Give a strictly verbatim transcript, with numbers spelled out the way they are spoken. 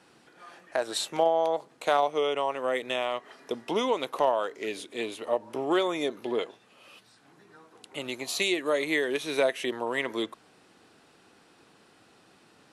Has a small cowl hood on it right now. The blue on the car is is a brilliant blue, and you can see it right here. This is actually a Marina blue.